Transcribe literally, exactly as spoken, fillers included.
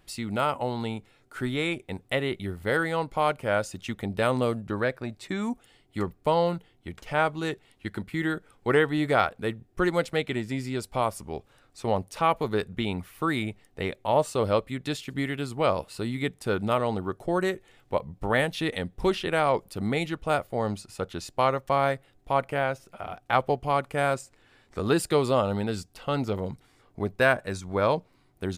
you not only create and edit your very own podcast that you can download directly to your phone, your tablet, your computer, whatever you got. They pretty much make it as easy as possible. So on top of it being free, they also help you distribute it as well. So you get to not only record it, but branch it and push it out to major platforms such as Spotify podcasts, uh, Apple Podcasts. The list goes on. I mean, there's tons of them. With that as well, there's